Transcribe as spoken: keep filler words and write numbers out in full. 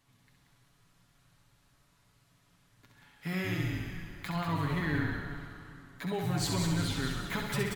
Hey, come on over here. Come over and swim in this river. Come take